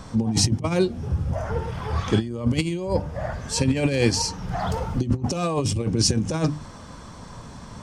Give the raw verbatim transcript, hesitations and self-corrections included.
municipal, querido amigo, señores diputados, representantes